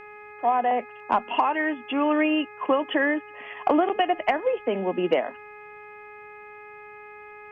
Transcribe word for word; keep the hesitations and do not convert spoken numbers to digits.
products, uh, potters, jewelry, quilters, a little bit of everything will be there.